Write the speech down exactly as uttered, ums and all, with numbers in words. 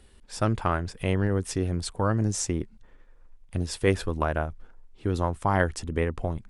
Sometimes Amory would see him squirm in his seat, and his face would light up. He was on fire to debate a point.